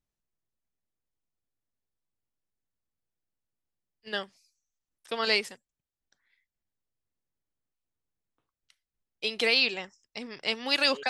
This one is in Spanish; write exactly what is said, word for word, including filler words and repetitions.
No, ¿cómo le dicen? Increíble. Es, es muy rebuscado.